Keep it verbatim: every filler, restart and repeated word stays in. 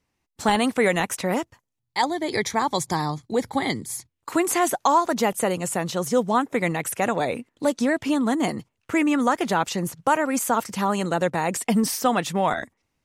Planning for your next trip? Elevate your travel style with Quince. Quince has all the jet-setting essentials you'll want for your next getaway, like European linen, premium luggage options, buttery soft Italian leather bags, and so much more.